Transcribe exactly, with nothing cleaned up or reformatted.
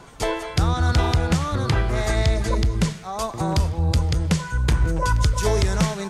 No, no, no, no, no, no, hey. Oh, oh. Yo, you know, in